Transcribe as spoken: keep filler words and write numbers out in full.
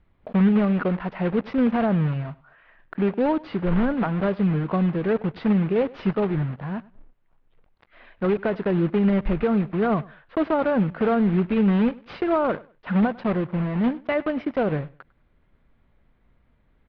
고민형 이건 다 잘 고치는 사람이에요. 그리고 지금은 망가진 물건들을 고치는 게 직업입니다. 여기까지가 유빈의 배경이고요. 소설은 그런 유빈이 칠월 장마철을 보내는 짧은 시절을